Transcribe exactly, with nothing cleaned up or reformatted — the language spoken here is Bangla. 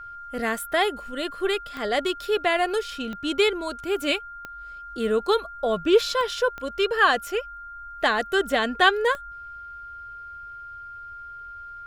রাস্তায় ঘুরে ঘুরে খেলা দেখিয়ে বেড়ানো শিল্পীদের মধ্যে যে এরকম অবিশ্বাস্য প্রতিভা আছে তা তো জানতাম না!